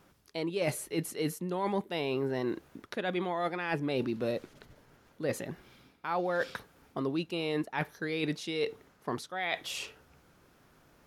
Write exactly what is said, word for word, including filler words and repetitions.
And yes, it's it's normal things. And could I be more organized? Maybe. But listen, I work on the weekends. I've created shit from scratch.